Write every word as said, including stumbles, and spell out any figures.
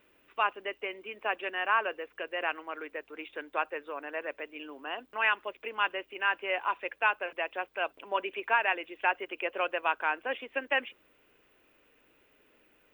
Față de tendința generală de scădere a numărului de turiști în toate zonele, repet, din lume, noi am fost prima destinație afectată de această modificare a legislației etichetelor de vacanță și suntem